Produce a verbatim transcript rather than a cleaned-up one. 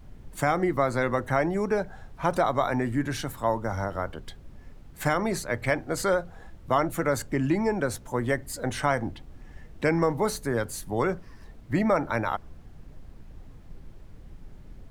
Fermi war selber kein Jude, hatte aber eine jüdische Frau geheiratet. Fermis Erkenntnisse waren für das Gelingen des Projekts entscheidend. Denn man wusste jetzt wohl, wie man eine